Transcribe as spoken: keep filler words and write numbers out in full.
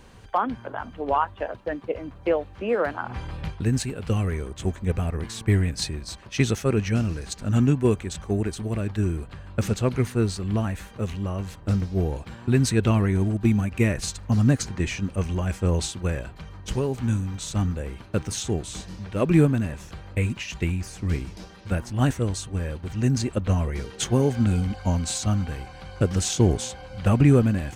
fun for them to watch us and to instill fear in us. Lindsay Addario talking about her experiences. She's a photojournalist, and her new book is called It's What I Do, A Photographer's Life of Love and War. Lindsay Addario will be my guest on the next edition of Life Elsewhere, twelve noon Sunday at The Source, W M N F H D three. That's Life Elsewhere with Lindsay Addario, twelve noon on Sunday at The Source, W M N F